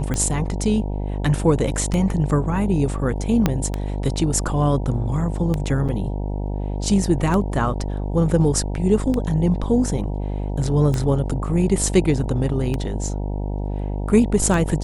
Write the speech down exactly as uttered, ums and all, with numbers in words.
for sanctity and for the extent and variety of her attainments that she was called the Marvel of Germany. She is without doubt one of the most beautiful and imposing, as well as one of the greatest figures of the Middle Ages. Great besides the